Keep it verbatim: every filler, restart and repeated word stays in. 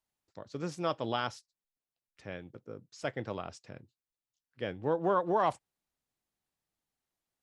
far. So this is not the last ten, but the second to last ten. Again, we're we're we're off